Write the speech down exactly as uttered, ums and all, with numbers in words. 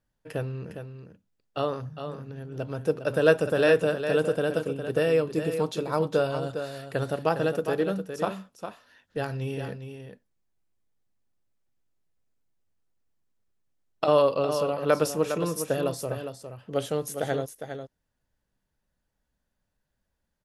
كان كان اه يعني لما تبقى تلاتة تلاتة تلاتة تلاتة في البداية وتيجي في ماتش العودة كانت أربعة تلاتة تقريبا، صح؟ يعني اه اه الصراحة لا، بس برشلونة تستاهلها الصراحة. برشلونة تستاهلها.